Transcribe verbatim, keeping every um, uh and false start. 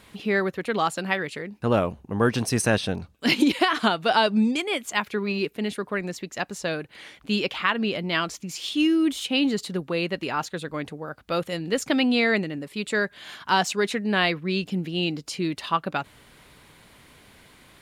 Here with Richard Lawson. Hi, Richard. Hello. Emergency session. Yeah, but uh, minutes after we finished recording this week's episode, the Academy announced these huge changes to the way that the Oscars are going to work, both in this coming year and then in the future. Uh, so Richard and I reconvened to talk about